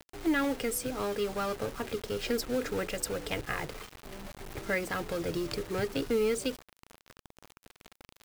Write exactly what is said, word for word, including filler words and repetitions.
And now we can see all the available applications, which widgets we can add. For example, the YouTube music,